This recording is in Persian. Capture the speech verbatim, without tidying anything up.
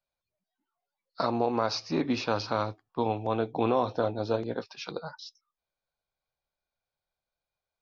اما مستی بیش از حد به عنوان گناه در نظر گرفته شده است.